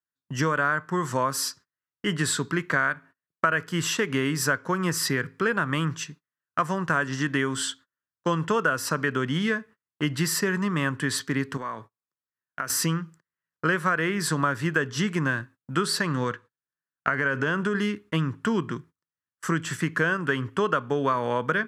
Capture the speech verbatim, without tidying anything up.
de orar por vós e de suplicar para que chegueis a conhecer plenamente a vontade de Deus, com toda a sabedoria e discernimento espiritual. Assim, levareis uma vida digna do Senhor, agradando-lhe em tudo, frutificando em toda boa obra